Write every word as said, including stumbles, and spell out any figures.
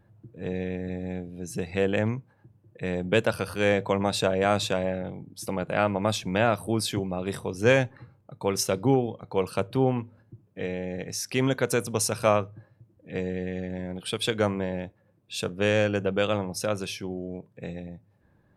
וזה הלם, בטח אחרי כל מה שהיה, שהיה, זאת אומרת, היה ממש מאה אחוז שהוא מעריך חוזה, הכל סגור, הכל חתום, הסכים לקצץ בשכר. אני חושב שגם שווה לדבר על הנושא הזה שהוא